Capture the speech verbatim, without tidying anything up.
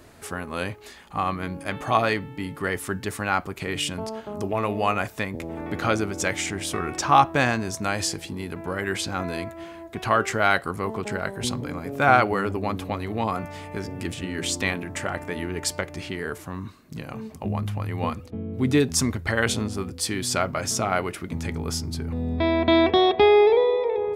differently, um, and, and probably be great for different applications. The one oh one, I think, because of its extra sort of top end, is nice if you need a brighter sounding guitar track or vocal track or something like that, where the one twenty-one is, gives you your standard track that you would expect to hear from, you know, a one twenty-one. We did some comparisons of the two side by side, which we can take a listen to.